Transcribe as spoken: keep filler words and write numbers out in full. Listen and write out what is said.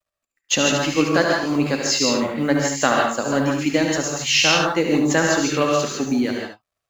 C'è una difficoltà di comunicazione, una distanza, una diffidenza strisciante, un senso di claustrofobia.